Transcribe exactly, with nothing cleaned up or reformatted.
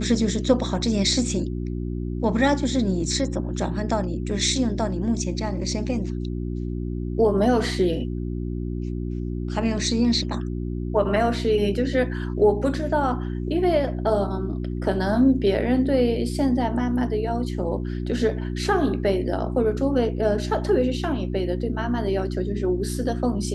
是就是做不好这件事情。我不知道就是你是怎么转换到你就是适应到你目前这样的一个身份的，我没有适应，还没有适应是吧？我没有适应，就是我不知道，因为嗯、呃，可能别人对现在妈妈的要求，就是上一辈的或者周围呃上，特别是上一辈的对妈妈的要求，就是无私的奉献。